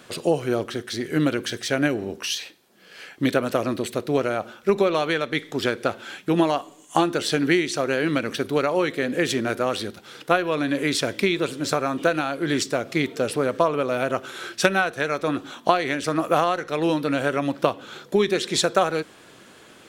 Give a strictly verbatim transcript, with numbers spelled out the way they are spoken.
ohjaukseksi, ymmärrykseksi ja neuvoksi, mitä mä tahdon tuosta tuoda. Ja rukoillaan vielä pikkusen, että Jumala antaisi sen viisauden ja ymmärryksen tuoda oikein esiin näitä asioita. Taivaallinen Isä, kiitos, että me saadaan tänään ylistää, kiittää sinua ja palvella. Ja Herra, sä näet, Herra, ton aiheen, se on vähän arkaluontoinen, Herra, mutta kuitenkin sä tahdot